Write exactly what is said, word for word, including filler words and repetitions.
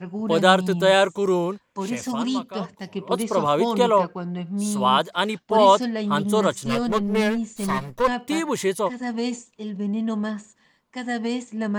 पदार्थ तयार करून शेफान म्हाका खरोच प्रभावीत केलो. स्वाद आनी पोत हांचो रचनात्मक मेळ सामको ते भशेचो.